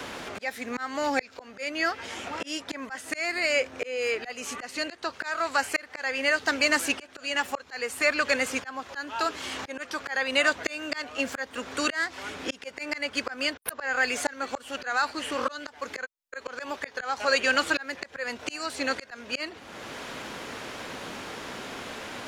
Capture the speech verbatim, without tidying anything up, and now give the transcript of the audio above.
Ya firmamos el convenio y quien va a hacer eh, eh, la licitación de estos carros va a ser Carabineros también, así que esto viene a fortalecer lo que necesitamos tanto, que nuestros carabineros tengan infraestructura y que tengan equipamiento para realizar mejor su trabajo y sus rondas, porque recordemos que el trabajo de ellos no solamente es preventivo, sino que también